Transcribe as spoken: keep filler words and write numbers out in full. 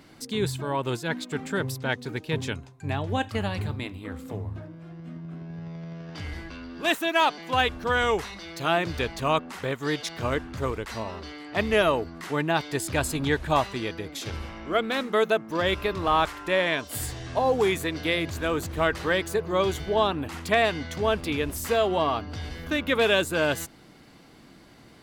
Excuse for all those extra trips back to the kitchen. Now what did I come in here for? Listen up, flight crew! Time to talk beverage cart protocol. And no, we're not discussing your coffee addiction. Remember the break and lock dance. Always engage those cart brakes at rows one, ten, twenty, and so on. Think of it as a